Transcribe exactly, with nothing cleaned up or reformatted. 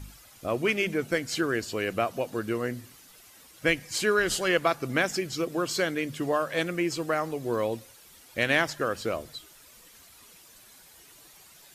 Uh, we need to think seriously about what we're doing. Think seriously about the message that we're sending to our enemies around the world, and ask ourselves,